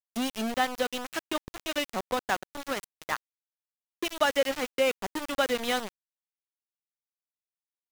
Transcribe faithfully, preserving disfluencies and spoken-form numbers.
비인간적인 학교 폭력을 겪었다고 통보했습니다. 팀 과제를 할 때 같은 조가 되면